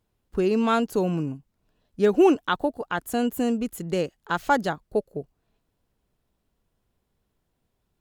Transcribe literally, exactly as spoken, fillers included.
Po yi mantɔw mu no, yehun akoko atenten bi te dɛ afagya koko.